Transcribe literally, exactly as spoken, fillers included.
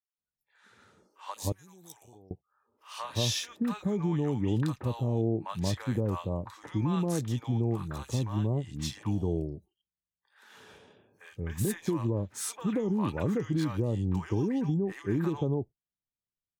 はじめの頃、ハッシュタグの読み方を間違えた車好きの中島一郎。メッセージは、スバルワンダフルジャーニー土曜日の映画化の